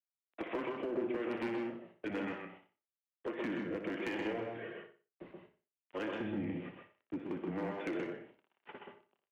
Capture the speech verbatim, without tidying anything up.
the first port we try to do, and then, excuse me, after we came back, nice and just like the military.